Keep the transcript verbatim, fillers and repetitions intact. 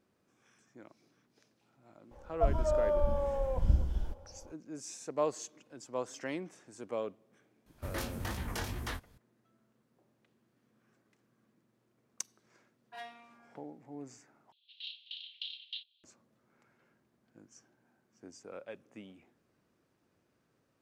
you know, um, how do I describe it? It's, it's about it's about strength. It's about uh, what, what was it's, it's uh, at the